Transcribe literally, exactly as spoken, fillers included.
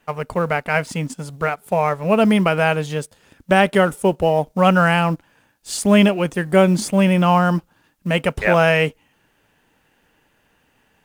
of the quarterback I've seen since Brett Favre. And what I mean by that is just backyard football, run around, sling it with your gun-slinging arm, make a play. Yep.